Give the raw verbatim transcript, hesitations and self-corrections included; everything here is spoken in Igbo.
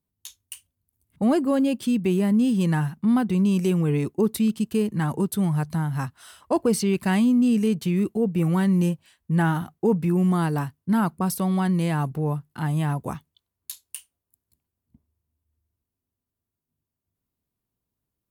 O nweghị onye ka ibe ya n'ihi na mmadụ niile nwere otu ikike na otu nhatanha. O kwesịrị ka anyị niile jiri obi nwanne na obi umeala na-akpaso nwanne abụọ anyị agwa.